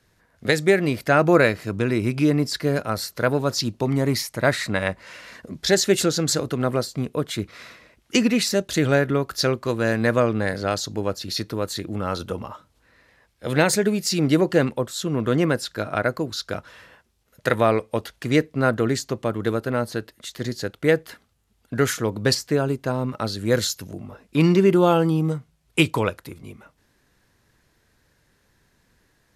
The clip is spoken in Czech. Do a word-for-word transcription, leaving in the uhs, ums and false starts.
Ve sběrných táborech byly hygienické a stravovací poměry strašné. Přesvědčil jsem se o tom na vlastní oči, i když se přihlédlo k celkové nevalné zásobovací situaci u nás doma. V následujícím divokém odsunu do Německa a Rakouska trval od května do listopadu devatenáct set čtyřicet pět, došlo k bestialitám a zvěrstvům, individuálním i kolektivním.